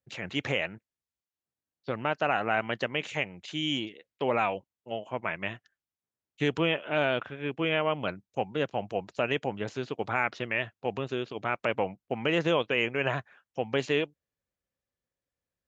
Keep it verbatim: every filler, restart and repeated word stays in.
แข่งที่แผนส่วนมากตลาดออนไลน์มันจะไม่แข่งที่ตัวเรางงความหมายไหมคือพูดเออคือคือพูดง่ายๆว่าเหมือนผมไม่ผมผมตอนนี้ผมจะซื้อสุขภาพใช่ไหมผมเพิ่งซื้อสุขภาพไปผมผมไม่ได้ซื้อของตัวเองด้วยนะผมไปซื้อ